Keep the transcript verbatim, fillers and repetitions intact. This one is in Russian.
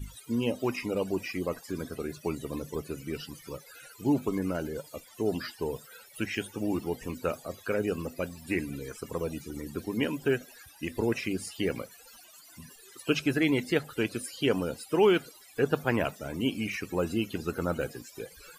не очень рабочие вакцины, которые использованы против бешенства. Вы упоминали о том, что существуют, в общем-то, откровенно поддельные сопроводительные документы и прочие схемы. С точки зрения тех, кто эти схемы строит, это понятно, они ищут лазейки в законодательстве.